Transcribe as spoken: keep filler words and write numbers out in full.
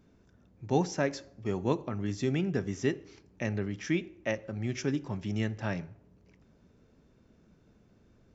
both sides will work on resuming the visit and the retreat at a mutually convenient time